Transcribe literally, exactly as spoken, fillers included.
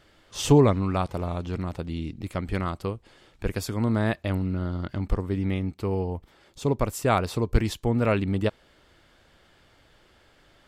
solo annullata la giornata di, di campionato, perché secondo me è un, è un provvedimento solo parziale, solo per rispondere all'immediato